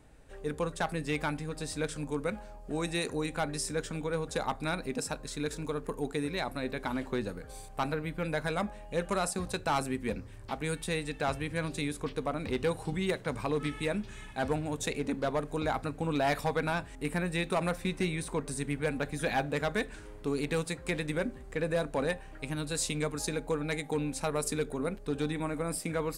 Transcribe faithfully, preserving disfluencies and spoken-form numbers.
এরপর হচ্ছে আপনি যে কান্ট্রি হচ্ছে সিলেকশন করবেন ওই যে ওই কান্ট্রি সিলেকশন করে হচ্ছে আপনার এটা সিলেকশন করার পর ওকে দিলে আপনার এটা কানেক্ট হয়ে যাবে। থান্ডার ভিপিএন দেখালাম। এরপর আছে হচ্ছে টাচ ভিপিএন। আপনি হচ্ছে এই যে টাচ ভিপিএন হচ্ছে ইউজ করতে পারেন। এটাও খুবই একটা ভালো ভিপিএন এবং হচ্ছে এটা ব্যবহার করলে আপনার কোনো ল্যাগ হবে না। এখানে যেহেতু আমরা ফ্রিতে ইউজ করতেছি ভিপিএনটা কিছু অ্যাড দেখাবে, তো এটা হচ্ছে কেটে দিবেন। কেটে দেওয়ার পরে এখানে হচ্ছে সিঙ্গাপুর সিলেক্ট করবেন নাকি কোন সার্ভার সিলেক্ট করবেন। তো যদি মনে করেন সিঙ্গাপুর